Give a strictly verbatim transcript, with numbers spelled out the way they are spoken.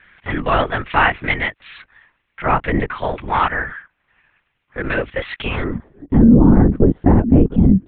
and boil them five minutes. Drop into cold water. Remove the skin and lard with fat bacon.